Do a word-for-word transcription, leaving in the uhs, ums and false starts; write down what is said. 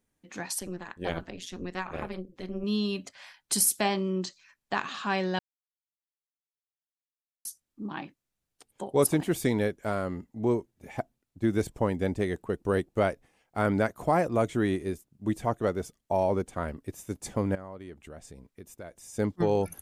addressing that yeah. elevation without yeah. having the need to spend that high level. My thoughts. Well, it's interesting it. that um, we'll ha- do this point, then take a quick break. But um, that quiet luxury is, we talk about this all the time. It's the tonality of dressing. It's that simple, mm-hmm.